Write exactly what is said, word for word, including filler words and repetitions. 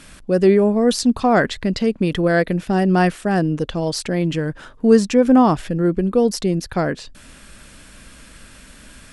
Whether your horse and cart can take me to where I can find my friend, the tall stranger, who was driven off in Reuben Goldstein's cart.